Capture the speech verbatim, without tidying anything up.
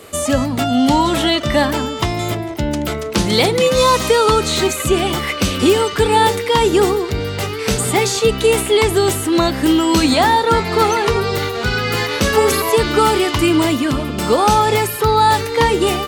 Все мужика, для меня ты лучше всех, и украдкою со щеки слезу смахну я рукой. Пусть и горе ты мое, горе сладкое,